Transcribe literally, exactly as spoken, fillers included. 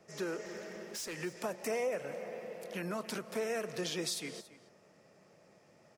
De, c'est le pater, le Notre Père de Jésus.